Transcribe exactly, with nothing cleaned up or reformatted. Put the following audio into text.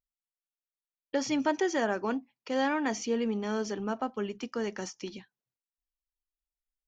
Los infantes de Aragón quedaron así eliminados del mapa político de Castilla.